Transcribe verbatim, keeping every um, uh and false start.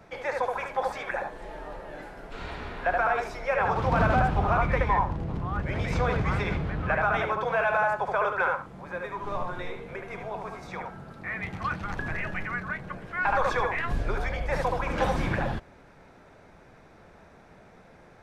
Son fric pour cible. L'appareil signale un retour à la base pour ravitaillement. Munitions épuisées. L'appareil retourne à la base pour faire le plein. Vous avez vos coordonnées, mettez-vous en position. Attention, nos unités sont prises pour cible.